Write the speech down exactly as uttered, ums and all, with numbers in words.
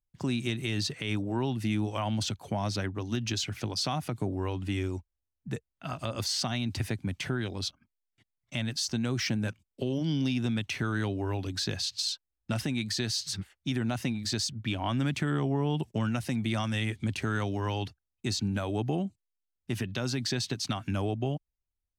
it is a worldview, almost a quasi-religious or philosophical worldview that, uh, of scientific materialism. And it's the notion that only the material world exists. Nothing exists, either nothing exists beyond the material world or nothing beyond the material world is knowable. If it does exist, it's not knowable.